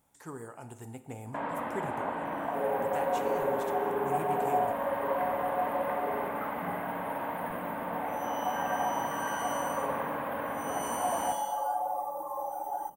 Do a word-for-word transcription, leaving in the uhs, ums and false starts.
career under the nickname of Pretty Boy, but that changed when he became